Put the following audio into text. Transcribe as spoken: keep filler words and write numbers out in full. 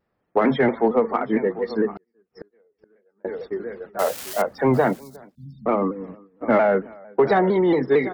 完全符合法律的，也是呃呃称赞。嗯呃国家秘密这个